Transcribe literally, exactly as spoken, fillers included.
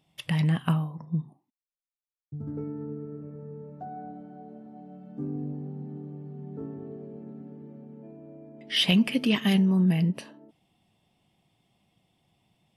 deine Augen. Schenke dir einen Moment,